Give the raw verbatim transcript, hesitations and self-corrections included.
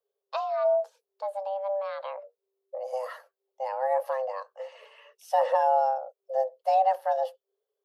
And does it even matter? Yeah, yeah, we're gonna find out. So, the data for this